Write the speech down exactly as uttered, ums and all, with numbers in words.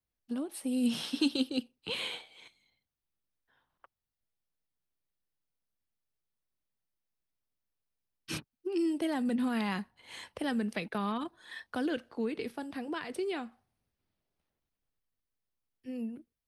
Lốt xì. Thế là mình hòa à? Thế là mình phải có có lượt cuối để phân thắng bại chứ nhở? Ừ,